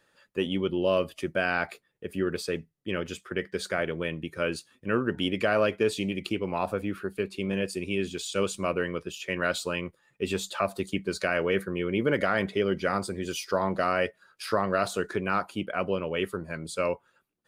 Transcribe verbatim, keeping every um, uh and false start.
that you would love to back if you were to say, you know, just predict this guy to win? Because in order to beat a guy like this, you need to keep him off of you for fifteen minutes. And he is just so smothering with his chain wrestling. It's just tough to keep this guy away from you. And even a guy in Taylor Johnson, who's a strong guy, strong wrestler, could not keep Eblen away from him. So